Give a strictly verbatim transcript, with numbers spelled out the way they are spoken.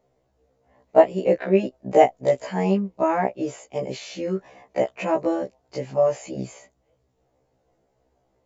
But he agreed that the time bar is an issue that troubles divorcees.